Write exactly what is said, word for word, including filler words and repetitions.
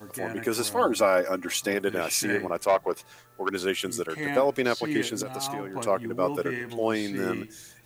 platform, because as far as I understand it and I see it when I talk with organizations that are developing applications at the scale you're talking about that are deploying them